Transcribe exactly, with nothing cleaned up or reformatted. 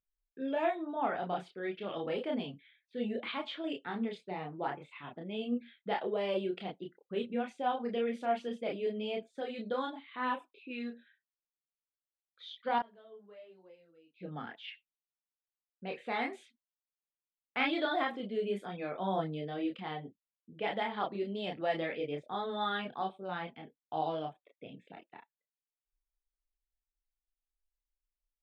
learn more about spiritual awakening so you actually understand what is happening. That way you can equip yourself with the resources that you need so you don't have to struggle way way way too much. Make sense? And you don't have to do this on your own. You know, you can get that help you need, whether it is online, offline, and all of the things like that.